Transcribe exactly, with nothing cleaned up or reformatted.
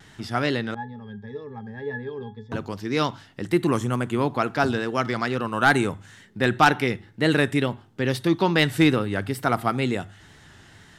Isabel en el año noventa y dos, la medalla de oro que se le concedió, el título, si no me equivoco, alcalde de Guardia Mayor Honorario del Parque del Retiro, pero estoy convencido, y aquí está la familia,